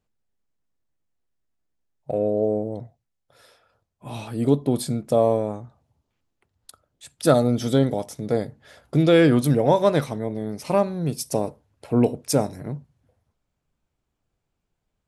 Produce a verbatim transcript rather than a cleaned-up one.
어, 아, 이것도 진짜 쉽지 않은 주제인 것 같은데. 근데 요즘 영화관에 가면은 사람이 진짜 별로 없지 않아요?